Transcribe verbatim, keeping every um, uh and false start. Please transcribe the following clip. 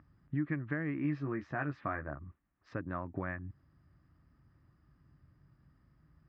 You can very easily satisfy them, said Nell Gwyn.